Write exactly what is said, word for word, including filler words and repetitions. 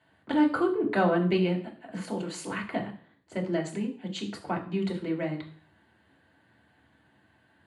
But I couldn't go and be a, a sort of slacker, said Leslie, her cheeks quite beautifully red.